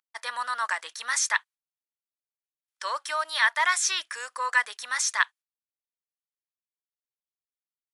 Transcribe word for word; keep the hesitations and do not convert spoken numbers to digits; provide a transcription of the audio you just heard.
建物のができました。東京に新しい空港ができました。